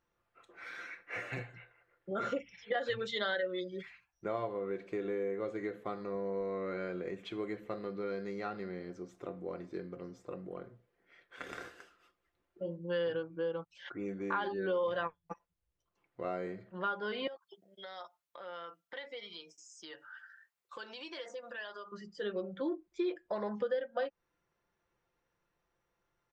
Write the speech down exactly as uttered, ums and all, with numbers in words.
No, ti piace cucinare, quindi. No, ma perché le cose che fanno, eh, le- il cibo che fanno do- negli anime sono strabuoni, sembrano strabuoni. È vero, è vero. Quindi, Allora, vai. vado io con eh, preferiresti condividere sempre la tua posizione con tutti o non poter mai